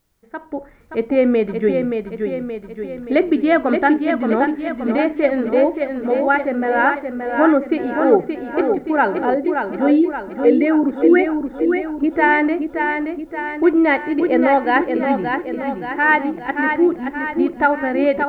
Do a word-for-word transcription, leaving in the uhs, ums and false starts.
sappo e temedde joyi lebbi jeegom tan heddino D C N o mo watemera hono C I O etti kural aldi joyi e lewru suwe hitande ujunnaje ɗiɗi e nogas e ɗiɗi haadi atli puuɗi ɗi tawta reede